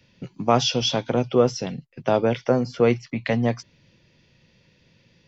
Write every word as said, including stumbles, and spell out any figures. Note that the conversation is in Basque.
Baso sakratua zen, eta bertan zuhaitz bikainak zeuden.